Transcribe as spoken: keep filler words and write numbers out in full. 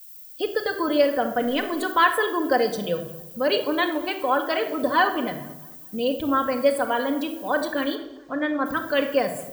हिकु त कुरियर कंपनीअ मुंहिंजो पार्सल गुम करे छॾियो, वरी उन्हनि मूंखे कॉल करे ॿुधायो बि न। नेठि मां पंहिंजे सवालनि जी फ़ौज खणी उन्हनि मथां कड़कियसि।